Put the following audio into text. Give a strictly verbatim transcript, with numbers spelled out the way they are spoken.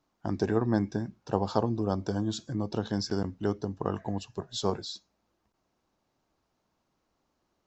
Anteriormente, trabajaron durante años en otra agencia de empleo temporal como supervisores.